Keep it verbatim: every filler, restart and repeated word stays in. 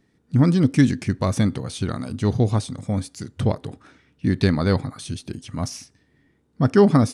日本人の きゅうじゅうきゅうパーセント が知らない情報発信の本質とはというテーマでお話ししていきます。まあ、今日お話し